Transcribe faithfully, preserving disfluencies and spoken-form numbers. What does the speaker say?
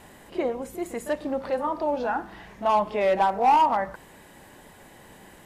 Aussi, c'est ça qui nous présente aux gens. Donc, euh, d'avoir un